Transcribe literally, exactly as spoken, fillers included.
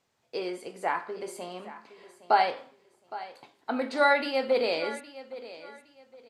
is exactly the same, but a majority of it is